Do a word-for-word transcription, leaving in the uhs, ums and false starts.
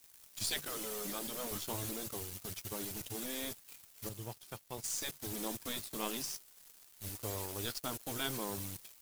Tu sais que le lendemain, ou le surlendemain, quand, quand tu vas y retourner, tu vas devoir te faire penser pour une employée de Solaris. Donc, euh, on va dire que c'est pas un problème. Euh,